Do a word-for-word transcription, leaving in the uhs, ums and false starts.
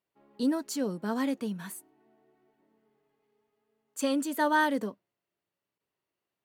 命を奪われています。チェンジ・ザ・ワールド